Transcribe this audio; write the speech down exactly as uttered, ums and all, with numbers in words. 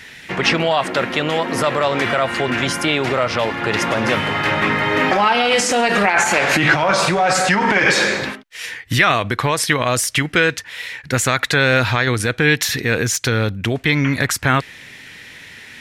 Почему автор кино забрал микрофон Вестей и угрожал корреспонденту? Why are you so aggressive? Because you are stupid. Ja, because you are stupid. Das sagte Hajo Seppelt. Er ist äh, Doping-Experte.